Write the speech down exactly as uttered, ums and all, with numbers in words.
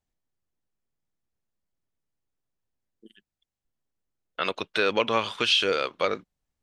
انا كنت برضه هخش بعد